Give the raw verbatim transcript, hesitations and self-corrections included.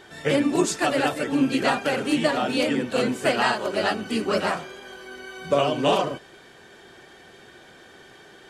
En busca de la fecundidad perdida al viento encelado de la antigüedad. Del nord